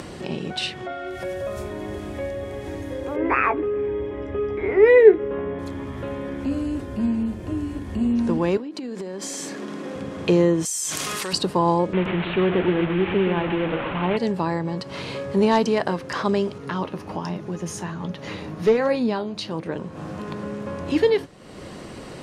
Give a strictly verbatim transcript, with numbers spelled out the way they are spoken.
age. The way we do this is, first of all, making sure that we are using the idea of a quiet environment and the idea of coming out of quiet with a sound. Very young children, even if